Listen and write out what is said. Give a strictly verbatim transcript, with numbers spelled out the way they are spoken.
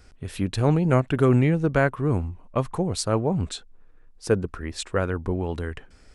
"If you tell me not to go near the back room, of course I won't," said the priest, rather bewildered.